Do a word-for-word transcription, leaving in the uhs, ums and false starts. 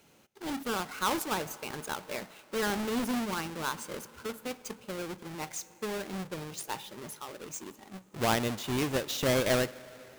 And for our Housewives fans out there, there are amazing wine glasses, perfect to pair with your next pour and binge session this holiday season. Wine and cheese at Shea Eric